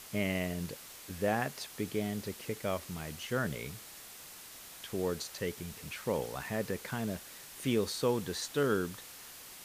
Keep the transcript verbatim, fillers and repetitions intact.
And that began to kick off my journey towards taking control. I had to kind of feel so disturbed